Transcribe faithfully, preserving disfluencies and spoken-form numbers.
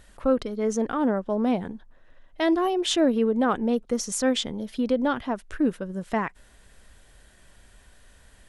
quoted as an honorable man, and I am sure he would not make this assertion if he did not have proof of the fact.